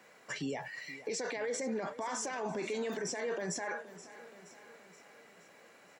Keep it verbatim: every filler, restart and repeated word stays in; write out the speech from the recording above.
Eso que a veces nos pasa a un pequeño empresario pensar,